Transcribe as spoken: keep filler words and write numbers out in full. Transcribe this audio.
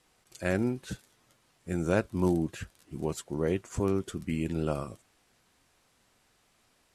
And in that mood he was grateful to be in love.